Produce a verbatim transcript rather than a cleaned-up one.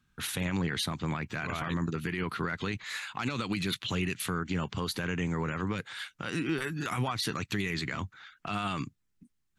family or something like that, right. if I remember the video correctly. I know that we just played it for, you know, post editing or whatever, but uh, I watched it like three days ago. Um,